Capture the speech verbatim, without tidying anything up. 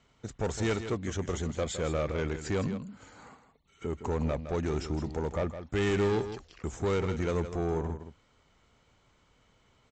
Por cierto, quiso presentarse a la reelección eh, con apoyo de su grupo local, pero fue retirado por